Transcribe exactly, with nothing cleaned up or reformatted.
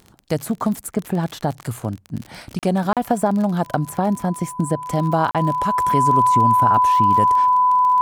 Der Zukunftsgipfel hat stattgefunden. Die Generalversammlung hat am zweiundzwanzigsten September eine Paktresolution verabschiedet.